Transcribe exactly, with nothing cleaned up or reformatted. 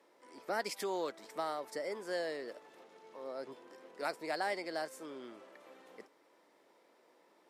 Ich war nicht tot, ich war auf der Insel und du hast mich alleine gelassen.